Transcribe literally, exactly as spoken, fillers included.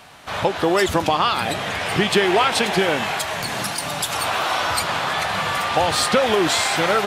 Poked away from behind. P J Washington. Ball still loose. And